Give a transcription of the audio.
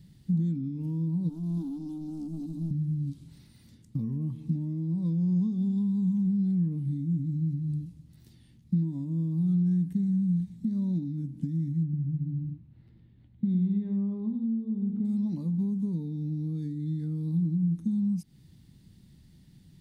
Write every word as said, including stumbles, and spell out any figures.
بالله الرحمن الرحيم مالك يوم الدين إياك نعبد وإياك نستعين